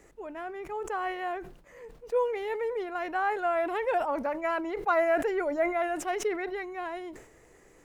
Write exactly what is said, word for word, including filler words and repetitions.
หัวหน้าไม่เข้าใจอะช่วงนี้ไม่มีรายได้เลยถ้าเกิดออกจากงานนี้ไปจะอยู่ยังไงจะใช้ชีวิตยังไง